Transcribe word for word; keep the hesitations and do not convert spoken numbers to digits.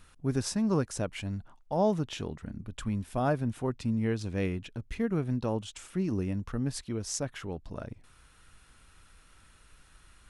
With a single exception, all the children between five and fourteen years of age appear to have indulged freely in promiscuous sexual play.